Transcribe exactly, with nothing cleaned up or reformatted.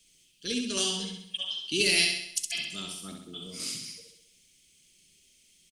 Clinton, chi è? Vaffanculo.